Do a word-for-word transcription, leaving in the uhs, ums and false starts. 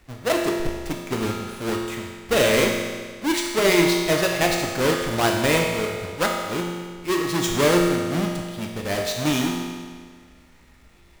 invented particularly for today, least ways as it has to go to my manhood directly, it is as well for you to keep it as me.